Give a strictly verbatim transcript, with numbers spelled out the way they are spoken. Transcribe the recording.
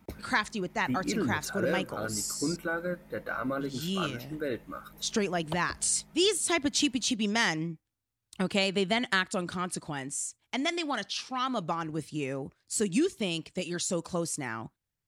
crafty with that, die arts and crafts, go to Michael's. Die Grundlage der damaligen yeah. spanischen Weltmacht. Straight like that. These type of cheapy cheapy men, okay, they then act on consequence, and then they want to trauma bond with you, so you think that you're so close now.